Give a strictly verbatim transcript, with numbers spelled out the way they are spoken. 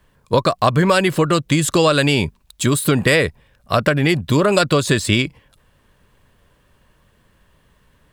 ఒక అభిమాని ఫోటో తీస్కోవాలని చూస్తుంటే అతడిని దూరంగా తోసేసి,